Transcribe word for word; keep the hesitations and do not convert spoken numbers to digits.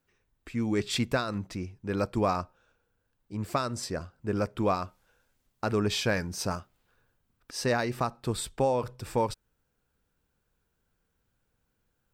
più eccitanti della tua infanzia, della tua adolescenza. Se hai fatto sport, forse